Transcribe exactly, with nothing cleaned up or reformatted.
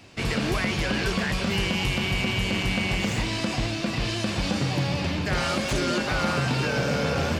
Down to under.